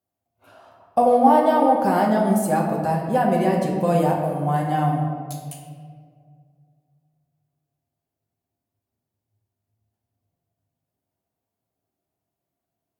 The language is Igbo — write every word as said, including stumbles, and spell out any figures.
Ọwụwa anyanwụ ka anyanwụ si apụta, ya mere a ji kpọọ ya ọwụwa anyanwụ.